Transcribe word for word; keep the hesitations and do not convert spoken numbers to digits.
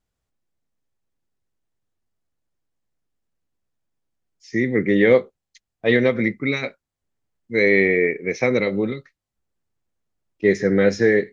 Sí, porque yo, hay una película de, de Sandra Bullock que se me hace